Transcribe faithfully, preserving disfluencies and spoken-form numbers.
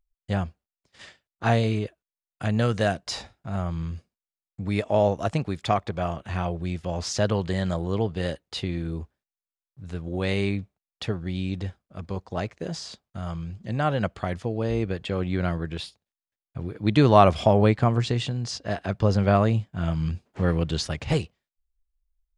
Yeah. I I know that um, we all, I think we've talked about how we've all settled in a little bit to the way to read a book like this, um, and not in a prideful way, but Joe, you and I were just, we, we do a lot of hallway conversations at, at Pleasant Valley, um, where we'll just like, hey,